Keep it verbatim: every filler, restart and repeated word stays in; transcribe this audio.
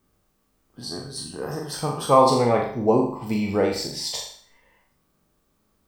It was, it was, it was called something like Woke v Racist.